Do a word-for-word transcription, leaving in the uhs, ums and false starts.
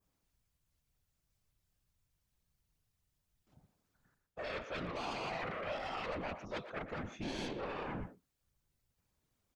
في النهار على ما أتذكر كان في